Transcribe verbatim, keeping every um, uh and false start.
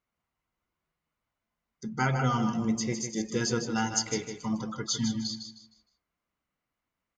The background imitates the desert landscape from the cartoons.